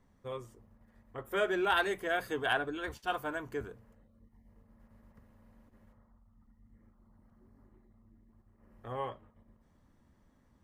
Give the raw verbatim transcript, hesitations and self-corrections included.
بتهزر. ما كفايه بالله عليك يا اخي، انا بالله عليك مش هعرف انام كده. اه.